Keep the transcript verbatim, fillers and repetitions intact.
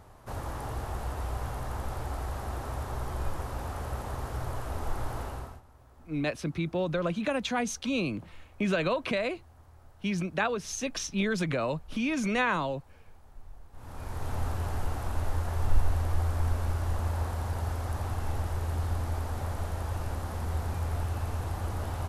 Met some people. They're like, you got to try skiing. He's like, okay. He's that was six years ago. He is now